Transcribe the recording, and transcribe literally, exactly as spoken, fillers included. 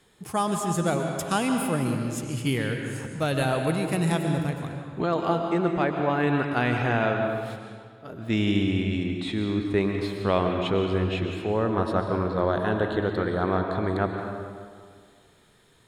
promises about time frames here, but uh, what do you kind of have in the pipeline? Well, uh, in the pipeline, I have the two things from Chosen Shu four, Masako Nozawa and Akira Toriyama, coming up